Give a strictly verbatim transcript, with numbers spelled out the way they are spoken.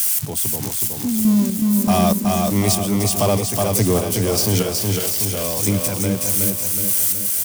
spôsobom, spôsobom. A, a myslím, že my spadá do kategórie, že jasne, že internet